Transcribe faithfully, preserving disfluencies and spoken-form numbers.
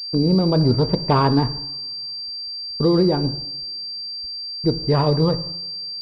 อย่างนี้มันวันหยุดราชการนะรู้หรือยังหยุดยาวด้วย